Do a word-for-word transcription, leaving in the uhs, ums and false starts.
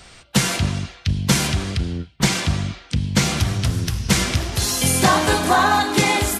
Stop the clock, it's